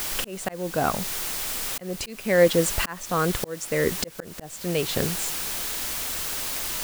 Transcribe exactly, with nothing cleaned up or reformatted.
case I will go." And the two carriages passed on towards their different destinations.